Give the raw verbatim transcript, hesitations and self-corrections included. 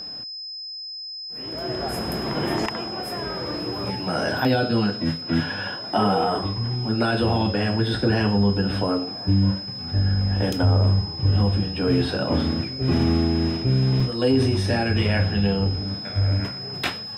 How y'all doing? Uh, with Nigel Hall Band, we're just gonna have a little bit of fun, and uh, we hope you enjoy yourselves. A lazy Saturday afternoon.